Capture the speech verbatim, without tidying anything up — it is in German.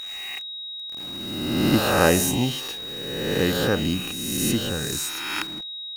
Ich weiß nicht, welcher Weg sicher ist.